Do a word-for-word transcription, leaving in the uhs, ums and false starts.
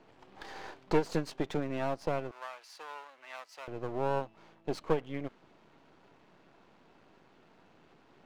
Distance between the outside of the live sole and the outside of the wool is quite uniform.